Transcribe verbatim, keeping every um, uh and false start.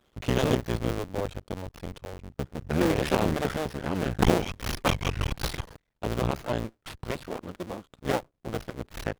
Kilometer is nur so, boah, ich hab da noch zehntausend. Nee, das haben wir, das heißt, das haben wir. Boah, das ist aber nutzlos. Also du hast ein Sprichwort mitgebracht? Ja. Und das wird mit Z